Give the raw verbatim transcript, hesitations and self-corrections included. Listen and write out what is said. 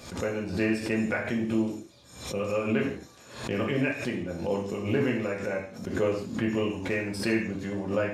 Independence Days came back into uh, living, you know, enacting them or living like that, because people who came and stayed with you would like